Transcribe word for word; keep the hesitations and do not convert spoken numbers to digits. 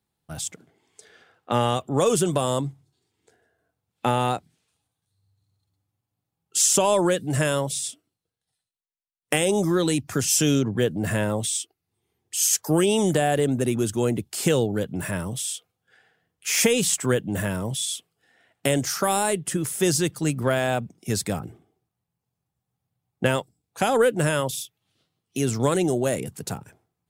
Lester. Uh, Rosenbaum uh, saw Rittenhouse, angrily pursued Rittenhouse, screamed at him that he was going to kill Rittenhouse, chased Rittenhouse, and tried to physically grab his gun. Now, Kyle Rittenhouse is running away at the time.